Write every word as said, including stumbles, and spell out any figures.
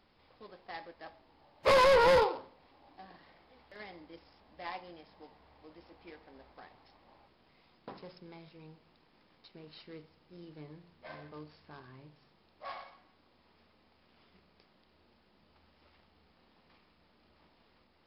pull the fabric up. Uh, and this bagginess will, will disappear from the front. Just measuring to make sure it's even on both sides.